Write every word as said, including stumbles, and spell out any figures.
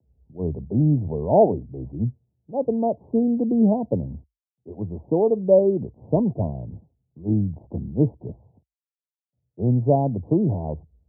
Where the bees were always busy, nothing much seemed to be happening. It was the sort of day that sometimes leads to mischief. Inside the treehouse,